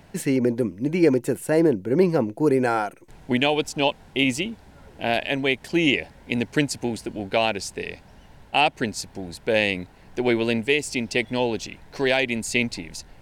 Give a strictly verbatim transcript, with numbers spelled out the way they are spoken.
செய்யும் என்றும் நிதியமைச்சர் சைமன் பிரமிங்ஹாம் கூறினார். We know it's not easy uh, and we're clear in the principles that will guide us there. Our principles being that we will invest in technology, create incentives,